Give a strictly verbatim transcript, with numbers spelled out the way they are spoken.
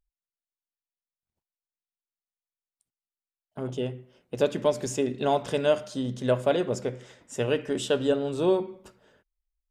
Ok. Et toi, tu penses que c'est l'entraîneur qui, qui leur fallait? Parce que c'est vrai que Xabi Alonso,